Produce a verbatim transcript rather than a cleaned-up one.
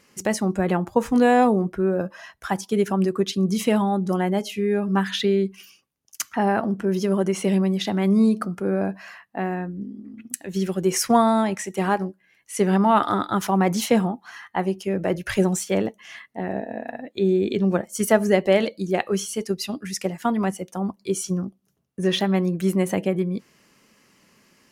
espace où on peut aller en profondeur, où on peut euh, pratiquer des formes de coaching différentes dans la nature, marcher. Euh, on peut vivre des cérémonies chamaniques, on peut euh, vivre des soins, et cetera. Donc, c'est vraiment un, un format différent avec euh, bah, du présentiel. Euh, et, et donc, voilà, si ça vous appelle, il y a aussi cette option jusqu'à la fin du mois de septembre. Et sinon, The Shamanic Business Academy.